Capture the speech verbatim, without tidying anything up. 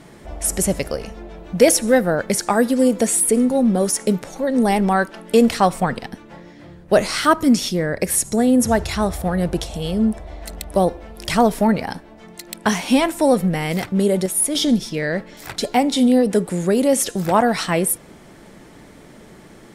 specifically. This river is arguably the single most important landmark in California. What happened here explains why California became, well, California. A handful of men made a decision here to engineer the greatest water heist